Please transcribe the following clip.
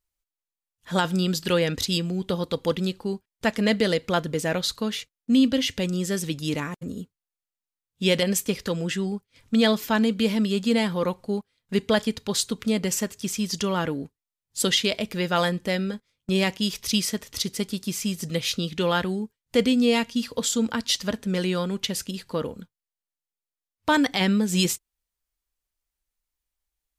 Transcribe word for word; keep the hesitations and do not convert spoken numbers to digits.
Hlavním zdrojem příjmů tohoto podniku tak nebyly platby za rozkoš, nýbrž peníze z vydírání. Jeden z těchto mužů měl Fanny během jediného roku vyplatit postupně deset tisíc dolarů, což je ekvivalentem nějakých tři sta třicet tisíc dnešních dolarů, tedy nějakých osm a čtvrt milionu českých korun. Pan M. zjistil,